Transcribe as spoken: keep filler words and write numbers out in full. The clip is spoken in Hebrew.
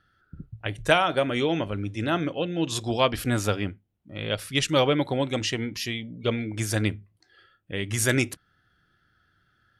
הייתה גם היום, אבל מדינה מאוד מאוד סגורה בפני זרים. יש מהרבה מקומות גם שגם גזענים, גזענית.